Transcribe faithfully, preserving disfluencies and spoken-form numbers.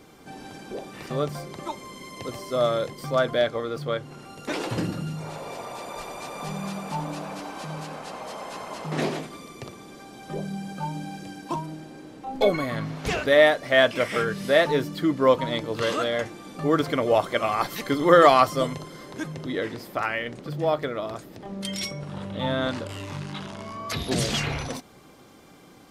So let's let's uh, slide back over this way. Oh man, that had to hurt. That is two broken ankles right there. We're just gonna walk it off because we're awesome. We are just fine. Just walking it off. And boom.